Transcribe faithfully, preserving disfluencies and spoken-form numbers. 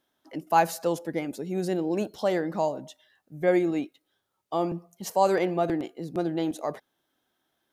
and five steals per game. So he was an elite player in college, very elite. Um, his father and mother, his mother names are